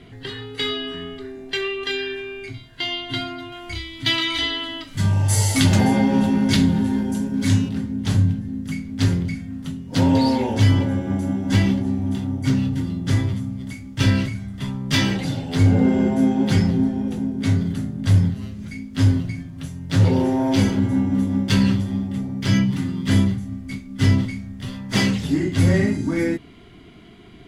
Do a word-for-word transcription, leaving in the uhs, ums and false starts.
He came with